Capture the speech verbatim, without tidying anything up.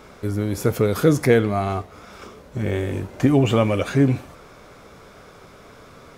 זה מספר יחזקאל, מהתיאור של המלאכים.